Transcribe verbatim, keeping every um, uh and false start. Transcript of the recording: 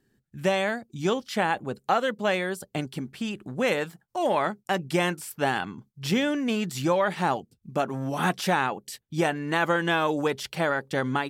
There, you'll chat with other players and compete with or against them. June needs your help, but watch out. You never know which character might